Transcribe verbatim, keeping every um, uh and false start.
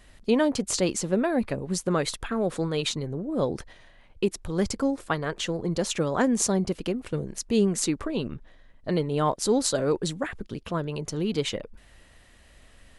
The United States of America was the most powerful nation in the world, its political, financial, industrial, and scientific influence being supreme, and in the arts also it was rapidly climbing into leadership.